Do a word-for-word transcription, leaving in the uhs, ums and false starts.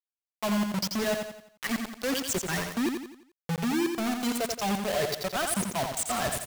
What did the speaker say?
um hier durchzureichen, wie dieser Traum für euch verlassen kommt.